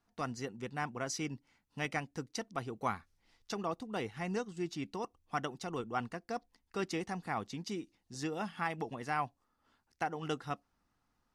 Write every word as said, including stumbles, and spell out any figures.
toàn diện Việt Nam-Brazil ngày càng thực chất và hiệu quả, trong đó thúc đẩy hai nước duy trì tốt hoạt động trao đổi đoàn các cấp, cơ chế tham khảo chính trị giữa hai bộ ngoại giao, tạo động lực hợp